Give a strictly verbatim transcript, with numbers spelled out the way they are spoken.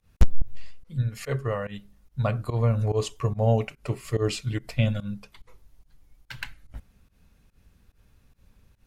In February, McGovern was promoted to first lieutenant.